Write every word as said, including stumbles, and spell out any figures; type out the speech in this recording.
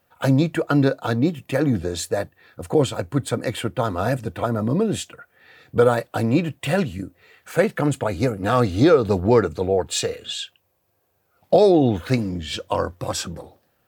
I need to under, I need to tell you this, that, of course, I put some extra time. I have the time, I'm a minister. But I, I need to tell you, faith comes by hearing. Now hear the word of the Lord says, all things are possible